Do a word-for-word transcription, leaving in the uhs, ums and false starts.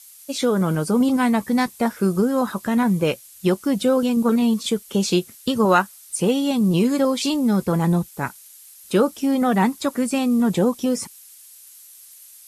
大将の望みがなくなった不遇を儚んで、翌承元ごねん出家し、以後は、聖円入道親王と名乗った。承久の乱直前の承久